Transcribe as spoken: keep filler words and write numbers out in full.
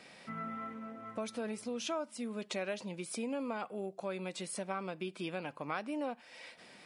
Poštovani slušaoci, u večerašnjim visinama u kojima će sa vama biti Ivana Komadina,